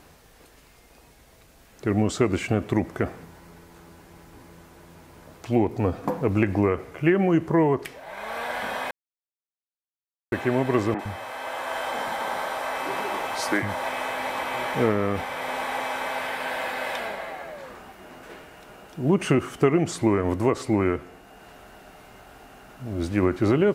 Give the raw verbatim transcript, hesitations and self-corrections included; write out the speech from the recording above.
Термоусадочная трубка плотно облегла клемму и провод. Таким образом, э, лучше вторым слоем, в два слоя сделать изоляцию.